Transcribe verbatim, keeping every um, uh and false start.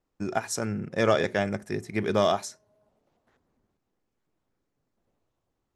الأحسن إيه رأيك يعني إنك ت- تجيب إضاءة أحسن؟